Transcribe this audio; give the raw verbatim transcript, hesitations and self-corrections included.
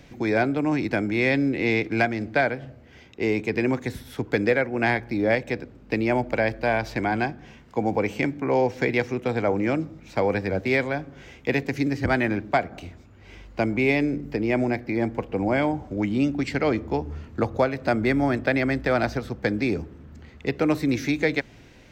Cuidándonos y también eh, lamentar eh, que tenemos que suspender algunas actividades que t- teníamos para esta semana, como por ejemplo Feria Frutos de la Unión, Sabores de la Tierra, era este fin de semana en el parque. También teníamos una actividad en Puerto Nuevo, Huillinco y Choroico, los cuales también momentáneamente van a ser suspendidos. Esto no significa que